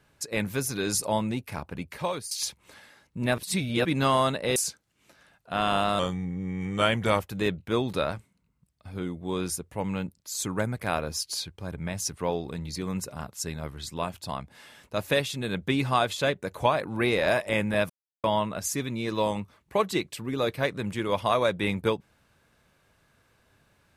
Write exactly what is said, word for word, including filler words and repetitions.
and visitors on the Kapiti coast. Now, to be known as um, named after their builder, who was a prominent ceramic artist who played a massive role in New Zealand's art scene over his lifetime. They're fashioned in a beehive shape. They're quite rare, and they've on a seven-year-long project to relocate them due to a highway being built.